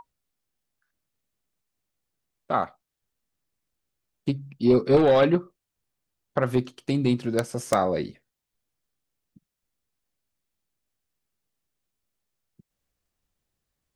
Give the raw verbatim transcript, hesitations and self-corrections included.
Tá. E eu, eu olho pra ver o que, que tem dentro dessa sala aí.